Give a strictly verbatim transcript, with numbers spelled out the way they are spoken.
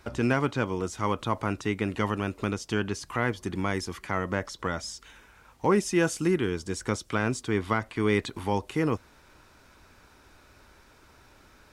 But inevitable is how a top Antiguan government minister describes the demise of Carib Express. O E C S leaders discuss plans to evacuate Volcano